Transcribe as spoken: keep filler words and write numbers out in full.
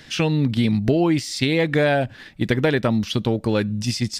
Game Boy, Sega и так далее, там что-то около десять